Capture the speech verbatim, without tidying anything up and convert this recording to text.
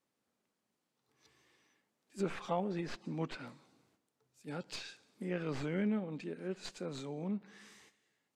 Diese Frau, sie ist Mutter. Sie hat mehrere Söhne und ihr ältester Sohn